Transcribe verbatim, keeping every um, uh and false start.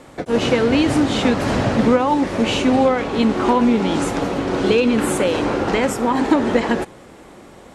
Socialism should grow for sure in communism, Lenin said. That's one of that.